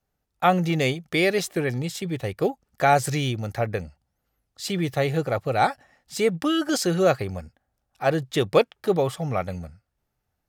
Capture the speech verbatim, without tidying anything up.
आं दिनै बे रेस्टुरेन्टनि सिबिथाइखौ गाज्रि मोनथारदों। सिबिथाइ होग्राफोरा जेबो गोसो होआखैमोन आरो जोबोद गोबाव सम लादोंमोन।